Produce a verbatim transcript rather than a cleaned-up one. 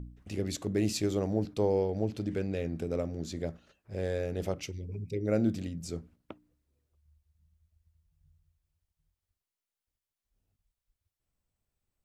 Ti capisco benissimo, io sono molto, molto dipendente dalla musica, eh, ne faccio veramente un grande utilizzo.